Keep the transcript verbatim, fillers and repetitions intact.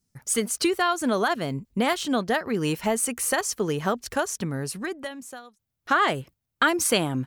Since two thousand eleven, National Debt Relief has successfully helped customers rid themselves. Hi, I'm Sam,